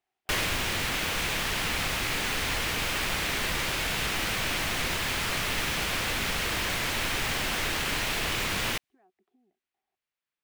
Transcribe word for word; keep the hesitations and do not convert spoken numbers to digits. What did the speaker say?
throughout the kingdom.